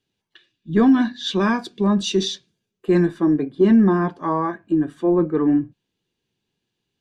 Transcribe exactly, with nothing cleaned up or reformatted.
Jonge slaadplantsjes kinne fan begjin maart ôf yn 'e folle grûn.